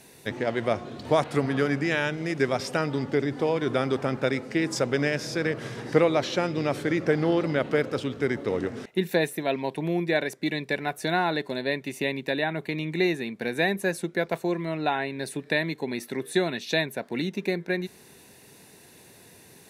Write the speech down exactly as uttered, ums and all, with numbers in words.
Che aveva quattro milioni di anni, devastando un territorio, dando tanta ricchezza, benessere, però lasciando una ferita enorme aperta sul territorio. Il Festival Motomundi ha respiro internazionale, con eventi sia in italiano che in inglese, in presenza e su piattaforme online, su temi come istruzione, scienza, politica e imprenditoria.